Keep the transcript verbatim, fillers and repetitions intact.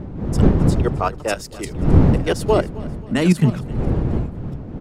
It's in your podcast queue. And guess what? Now you can